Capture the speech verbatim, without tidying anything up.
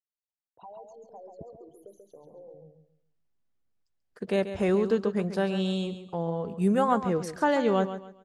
봐야지, 봐야지 하고 있었어. 그게 배우들도 굉장히 어, 유명한 배우, 스칼렛 요한